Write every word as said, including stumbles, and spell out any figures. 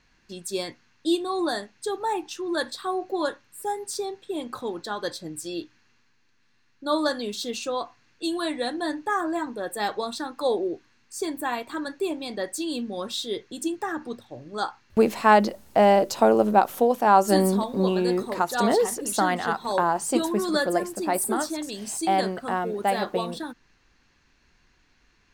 期间 Enolan 就卖出了超过三千片口罩的成绩。Nolan 女士说，因为人们大量的在网上购物，现在他们店面的经营模式已经大不同了。We've had a total of about four thousand new customers sign up uh, since we released the face masks, and um, they have been